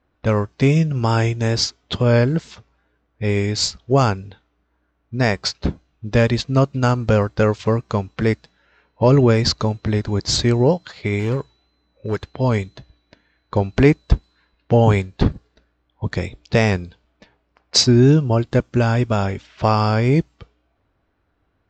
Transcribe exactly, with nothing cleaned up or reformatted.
thirteen minus twelve is one. Next, there is not number, therefore complete. Always complete with zero, here with point. Complete point. Okay, then two multiplied by five